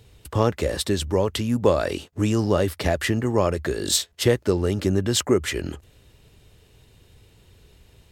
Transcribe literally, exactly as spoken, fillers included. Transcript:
Podcast is brought to you by Real Life Captioned Eroticas. Check the link in the description.